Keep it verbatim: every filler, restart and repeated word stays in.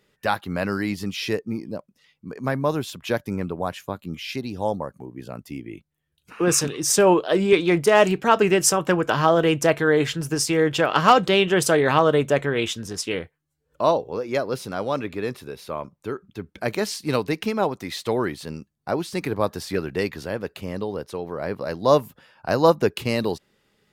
documentaries and shit. And, you know, my mother's subjecting him to watch fucking shitty Hallmark movies on T V. Listen, so uh, your dad, he probably did something with the holiday decorations this year. Joe, how dangerous are your holiday decorations this year? Oh, well, yeah, listen, I wanted to get into this. Um, they're, they're, I guess, you know, they came out with these stories, and I was thinking about this the other day because I have a candle that's over. I have, I love, I love the candles